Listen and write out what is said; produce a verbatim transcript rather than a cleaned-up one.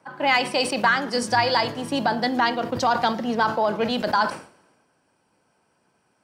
ICIC bank, just dial, ITC, बंधन bank और कुछ और कंपनीज में आपको ऑलरेडी बता